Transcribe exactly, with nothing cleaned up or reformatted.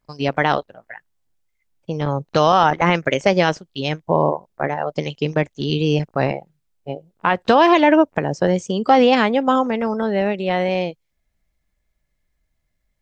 un día para otro, ¿verdad? Sino todas las empresas llevan su tiempo para vos tenés que invertir y después, eh, a, todo es a largo plazo, de cinco a diez años más o menos uno debería de,